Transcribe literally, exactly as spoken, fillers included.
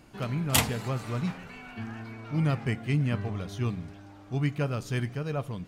camino hacia Guasdualí, una pequeña población ubicada cerca de la frontera.